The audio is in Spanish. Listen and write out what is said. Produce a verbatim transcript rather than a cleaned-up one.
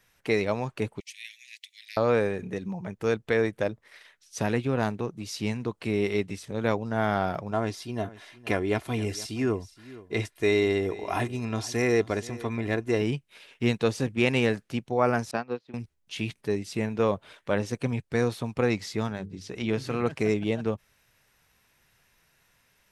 que digamos que escuchó lado de- del momento del pedo y tal, sale llorando diciendo que, eh, diciéndole a una, una vecina que había fallecido, este, o alguien, no sé, parece un familiar de ahí, y entonces viene y el tipo va lanzándose un chiste diciendo, parece que mis pedos son predicciones, dice, y yo solo lo quedé viendo.